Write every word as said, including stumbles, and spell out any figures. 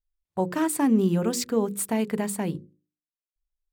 お母さんによろしくお伝えください。